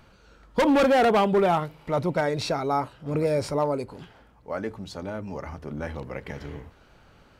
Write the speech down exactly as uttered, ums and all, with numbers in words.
ko morgue yɛrɛ b'an bolo yan plateau kan inchallah morgue assalamu alaikum wa alaikum salam wa rahmatullahi wa barakatuh